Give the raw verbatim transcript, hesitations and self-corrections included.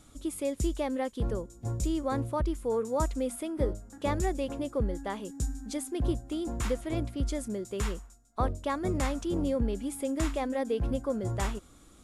की selfie camera की तो T one forty four what में सिंगल कैमरा देखने को मिलता है, जिसमें कि तीन डिफरेंट फीचर्स मिलते हैं, और कैमन नाइनटीन नियो में भी सिंगल कैमरा देखने को मिलता है।